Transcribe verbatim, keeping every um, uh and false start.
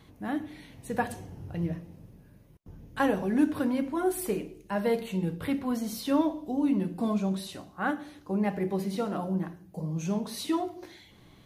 Hein? C'est parti, on y va. Alors, le premier point, c'est avec une préposition ou une conjonction. Hein? Con una preposición o una conjonction,